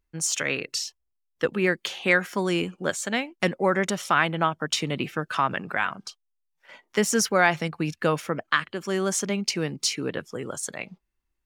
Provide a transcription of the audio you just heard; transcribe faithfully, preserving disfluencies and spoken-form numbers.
demonstrate that we are carefully listening in order to find an opportunity for common ground. This is where I think we go from actively listening to intuitively listening.